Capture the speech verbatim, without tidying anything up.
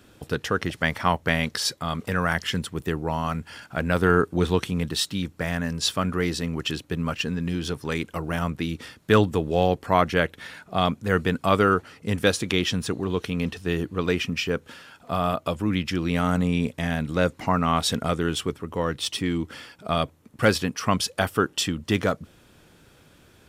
the Turkish bank Halkbank's um, interactions with Iran. Another was looking into Steve Bannon's fundraising, which has been much in the news of late around the Build the Wall project. Um, there have been other investigations that were looking into the relationship uh, of Rudy Giuliani and Lev Parnas and others with regards to uh, President Trump's effort to dig up